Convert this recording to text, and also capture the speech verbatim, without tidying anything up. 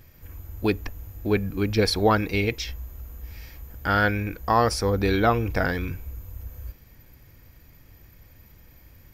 with with with just one H, and also the long time